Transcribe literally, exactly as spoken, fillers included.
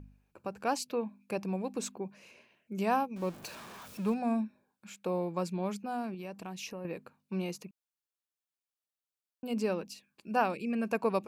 к подкасту, к этому выпуску. Я вот думаю, что, возможно, я транс-человек. У меня есть такие... Что мне делать? Да, именно такой вопрос